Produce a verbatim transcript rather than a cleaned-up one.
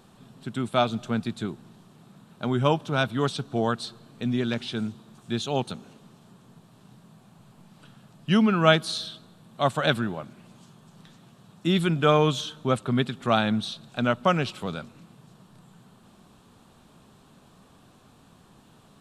to two thousand twenty-two. And we hope to have your support in the election this autumn. Human rights are for everyone, even those who have committed crimes and are punished for them.